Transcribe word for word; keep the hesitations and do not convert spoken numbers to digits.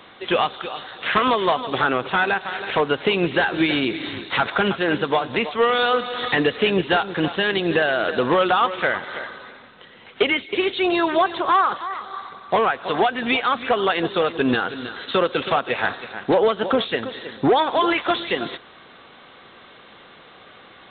to ask from Allah subhanahu wa ta'ala for the things that we have concerns about this world and the things that concerning the, the world after. It is teaching you what to ask. Alright, so what did we ask Allah in Surah Al-Nas, Surah Al-Fatiha? What was the question? One only question.